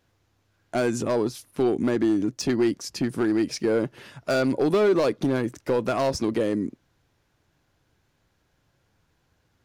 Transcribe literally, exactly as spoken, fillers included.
as I was thought maybe two weeks, two, three weeks ago. Um, although, like, you know, God, that Arsenal game,